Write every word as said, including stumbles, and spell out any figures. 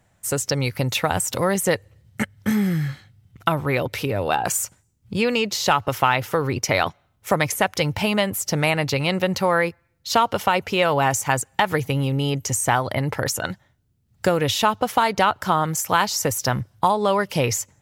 System you can trust, or is it a real P O S? You need Shopify for retail. From accepting payments to managing inventory, Shopify P O S has everything you need to sell in person. Go to shopify.com slash system, all lowercase,